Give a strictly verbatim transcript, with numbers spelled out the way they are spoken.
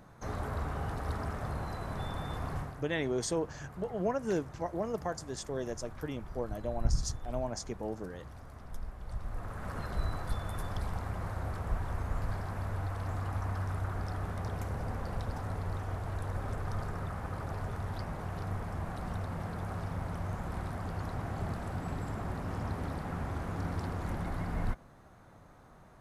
But anyway, so one of the one of the parts of this story that's like pretty important. I don't want to I don't want to skip over it.